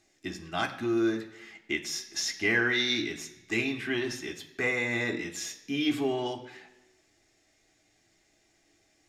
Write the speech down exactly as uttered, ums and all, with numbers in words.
is not good. It's scary, it's dangerous, it's bad, it's evil.